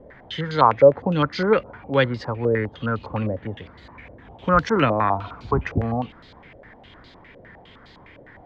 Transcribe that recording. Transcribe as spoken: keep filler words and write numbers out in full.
其实啊，只要空调制热，外机才会从那个孔里面滴水。空调制冷啊，会从